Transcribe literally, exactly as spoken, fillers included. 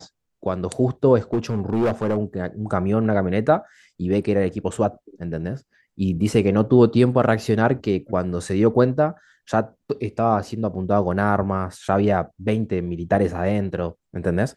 cuando justo escucha un ruido afuera, un, ca- un camión, una camioneta, y ve que era el equipo SWAT, ¿entendés? Y dice que no tuvo tiempo a reaccionar, que cuando se dio cuenta ya t- estaba siendo apuntado con armas, ya había veinte militares adentro, ¿entendés?